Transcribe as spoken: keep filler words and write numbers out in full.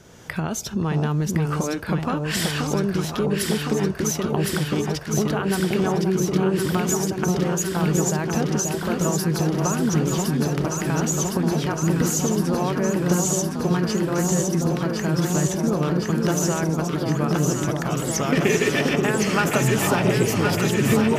Cast. Mein Name ist Nicole Köpper und ich gebe zu, ich bin ein bisschen aufgeregt. Unter anderem genau wegen dem, was Andreas gerade gesagt hat. Es gibt da draußen so wahnsinnig viele Podcasts und ich habe ein bisschen Sorge, dass manche Leute diesen Podcast vielleicht hören und das sagen, was ich über andere Podcasts sage. Was das ist, sage ich nicht. Ich bin nur